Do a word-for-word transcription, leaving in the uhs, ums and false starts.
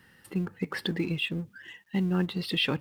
Think fix to the issue and not just a short